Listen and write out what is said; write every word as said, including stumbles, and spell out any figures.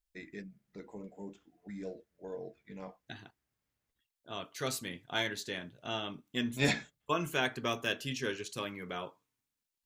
in the quote unquote real world, you know? Uh-huh. Uh, trust me, I understand. Um, and yeah. Fun fact about that teacher I was just telling you about,